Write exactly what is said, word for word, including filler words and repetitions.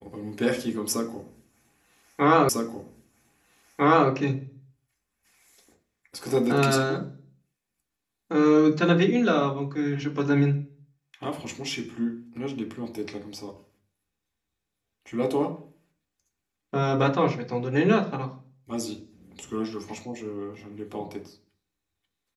Mon père qui est comme ça, quoi. Ah, Ça, quoi. ah, ok. Est-ce que t'as d'autres Euh, questions? euh, T'en avais une là avant que je pose la mienne. Ah, franchement, je sais plus. Là, je l'ai plus en tête, là, comme ça. Tu l'as, toi? Euh, bah attends, je vais t'en donner une autre alors. Vas-y. Parce que là, je, franchement, je, je ne l'ai pas en tête.